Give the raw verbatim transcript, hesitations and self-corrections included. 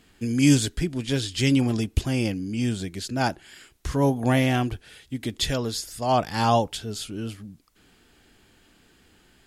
music, people just genuinely playing music. It's not programmed. You could tell it's thought out. It's, it's